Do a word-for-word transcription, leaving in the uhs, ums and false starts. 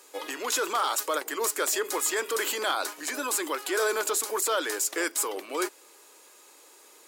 y muchas más para que luzca cien por ciento original. Visítanos en cualquiera de nuestras sucursales. Etso, Modelo